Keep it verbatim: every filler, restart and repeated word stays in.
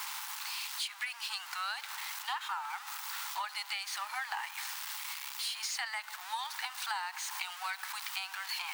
She brings him good, not harm, all the days of her life. She selects wool and flax and works with angled hands.